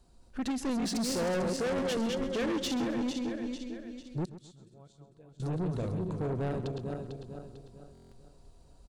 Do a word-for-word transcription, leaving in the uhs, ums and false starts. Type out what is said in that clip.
Pretty things to sell, very cheap, very cheap. The window called out.